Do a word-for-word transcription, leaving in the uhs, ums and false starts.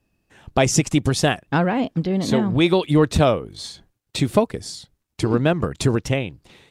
by sixty percent. All right, I'm doing it so now. So wiggle your toes to focus, to remember, to retain.